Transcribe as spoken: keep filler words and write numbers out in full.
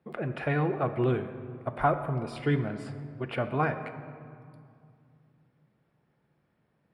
and tail are blue, apart from the streamers, which are black.